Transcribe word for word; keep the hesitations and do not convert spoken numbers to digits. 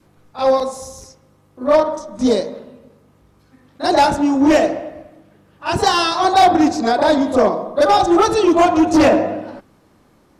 I was rocked there. Then they asked me where. I said, ah, under bridge now, that U-turn. They asked me, what did you go do there?